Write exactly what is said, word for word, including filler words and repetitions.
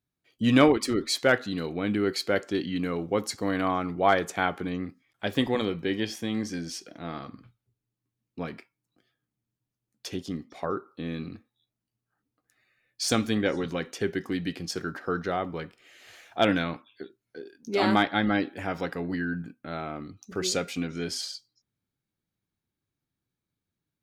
You know what to expect, you know when to expect it, you know what's going on, why it's happening. I think one of the biggest things is um, like taking part in something that would like typically be considered her job. Like, I don't know. Yeah. I might, I might have like a weird um, perception of this.